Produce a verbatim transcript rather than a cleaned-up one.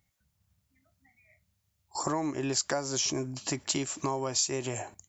хрум или сказочный детектив новая серия